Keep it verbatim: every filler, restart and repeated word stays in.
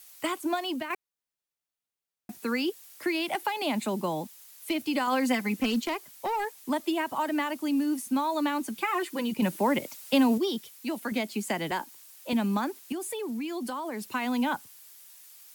That's money back. Three, create a financial goal. fifty dollars every paycheck, or let the app automatically move small amounts of cash when you can afford it. In a week, you'll forget you set it up. In a month, you'll see real dollars piling up.